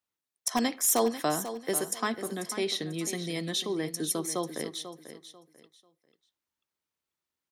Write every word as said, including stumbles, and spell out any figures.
Tonic sulfur is a type of notation using the initial letters of solfege.